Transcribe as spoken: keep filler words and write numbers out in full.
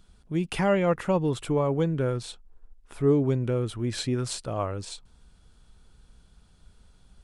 We carry our troubles to our windows. Through windows we see the stars.